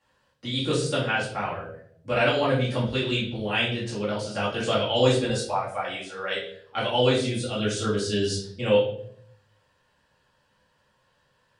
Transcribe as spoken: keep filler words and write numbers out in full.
The ecosystem has power, but I don't wanna be completely blinded to what else is out there, so I've always been a Spotify user, right? I've always used other services, you know